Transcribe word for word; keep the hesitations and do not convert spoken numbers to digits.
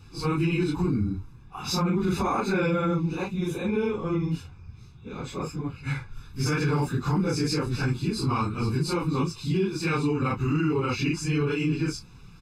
sondern wenige Sekunden. Es war eine gute Fahrt, äh, ein dreckiges Ende und ja, hat Spaß gemacht. Wie seid ihr darauf gekommen, das jetzt hier auf dem kleinen Kiel zu machen? Also Windsurfen, sonst Kiel ist ja so Laboe oder Schicksee oder ähnliches.